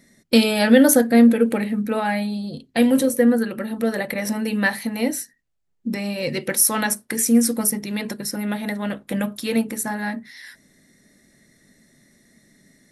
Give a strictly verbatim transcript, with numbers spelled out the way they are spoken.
Eh, al menos acá en Perú, por ejemplo, hay, hay muchos temas de lo, por ejemplo, de la creación de imágenes de, de personas que sin su consentimiento, que son imágenes, bueno, que no quieren que salgan.